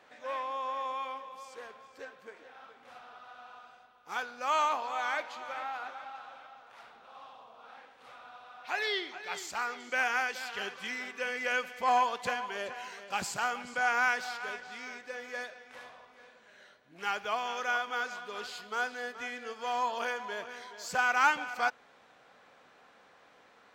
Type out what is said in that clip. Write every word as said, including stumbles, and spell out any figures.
Allahu Ekber. علی قسم به عشق دیده فاطمه، قسم به عشق دیده، ندارم از دشمن دین واهمه، سرم ف